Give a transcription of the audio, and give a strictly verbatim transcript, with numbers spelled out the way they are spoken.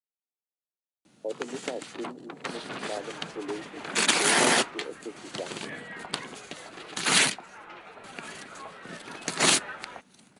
Heute Mittag bin ich mit meinem Kollegen um die Ecke gegangen.